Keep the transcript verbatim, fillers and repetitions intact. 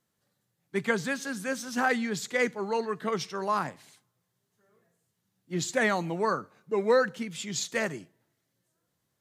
Because this is, this is how you escape a roller coaster life. You stay on the Word. The Word keeps you steady.